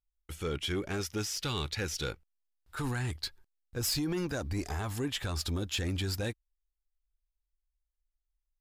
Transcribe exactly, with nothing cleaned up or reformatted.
referred to as the star tester. Correct. Assuming that the average customer changes their